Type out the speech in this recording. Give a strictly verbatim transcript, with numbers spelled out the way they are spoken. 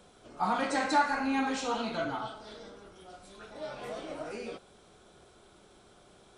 हमें चर्चा करनी है, हमें शोर नहीं करना।